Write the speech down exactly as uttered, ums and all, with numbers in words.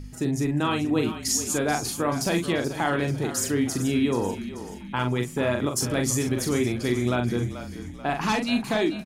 in nine weeks. So that's from Tokyo at the Paralympics through to New York, and with uh, lots of places in between, including London. Uh, how do you cope